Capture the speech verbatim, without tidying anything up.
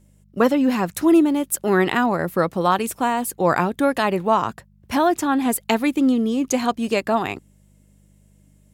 Whether you have twenty minutes or an hour for a Pilates class or outdoor guided walk, Peloton has everything you need to help you get going.